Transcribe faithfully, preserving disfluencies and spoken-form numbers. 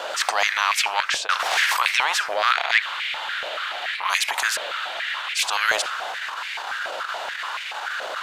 It's great now to watch still. But the reason why, like, why is because stories